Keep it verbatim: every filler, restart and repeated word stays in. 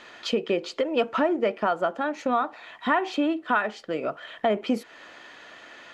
geçtim. Yapay zeka zaten şu an her şeyi karşılıyor. Hani pis